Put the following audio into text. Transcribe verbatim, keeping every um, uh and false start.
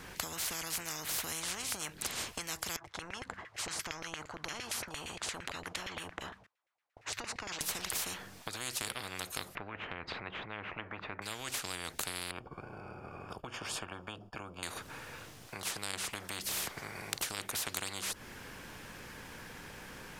кого Сара знала в своей жизни, и на краткий миг все стало ей куда яснее, чем когда-либо. Что скажете, Алексей? Вот видите, Анна, как получается, начинаешь любить одного человека и э, учишься любить других. Начинаешь любить человека с ограниченными